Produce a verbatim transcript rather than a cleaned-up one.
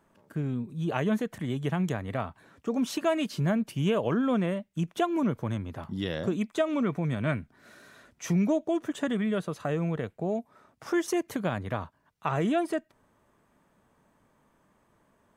그 이 아이언 세트를 얘기를 한 게 아니라 조금 시간이 지난 뒤에 언론에 입장문을 보냅니다. 예. 그 입장문을 보면은 중고 골프채를 빌려서 사용을 했고 풀 세트가 아니라 아이언 세트